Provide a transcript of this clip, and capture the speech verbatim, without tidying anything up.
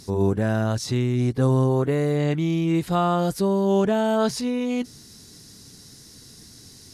ソラシドレミファソラシ